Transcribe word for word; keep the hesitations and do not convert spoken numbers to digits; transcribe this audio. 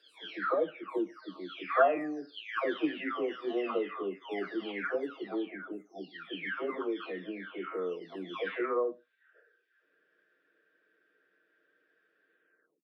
Пальцы, хочется быть питание. Спасибо еще вам большое, что приняли участие. Будет интересно побеседовать. Надеюсь, это будет последний раз.